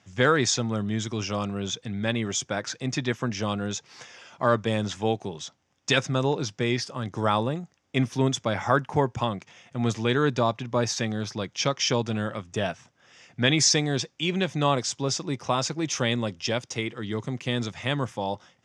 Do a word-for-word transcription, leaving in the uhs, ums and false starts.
very similar musical genres in many respects into different genres are a band's vocals. Death metal is based on growling, influenced by hardcore punk, and was later adopted by singers like Chuck Schuldiner of Death. Many singers, even if not explicitly classically trained like Jeff Tate or Joachim Cans of Hammerfall,